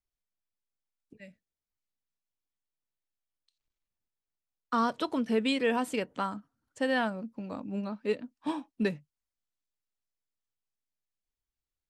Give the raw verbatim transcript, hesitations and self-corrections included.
네. 아, 조금 대비를 하시겠다. 최대한 뭔가, 뭔가, 예. 헉, 네.